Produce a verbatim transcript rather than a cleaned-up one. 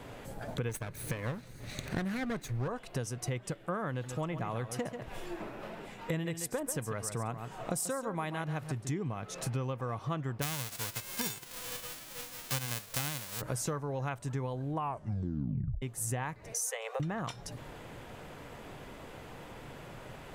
But is that fair? And how much work does it take to earn a twenty dollar tip? In an expensive restaurant, a server might not have to do much to deliver one hundred dollars worth of food. But in a diner, a server will have to do a lot more, exact same amount.